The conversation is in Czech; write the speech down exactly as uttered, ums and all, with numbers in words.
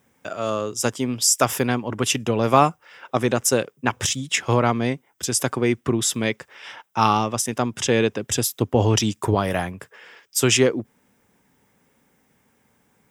za tím Staffinem odbočit doleva a vydat se napříč horami přes takovej průsmyk a vlastně tam přejedete přes to pohoří Quairang, což je